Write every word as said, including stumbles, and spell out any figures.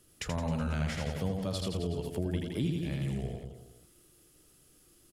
Toronto International Film Festival, the forty-eighth annual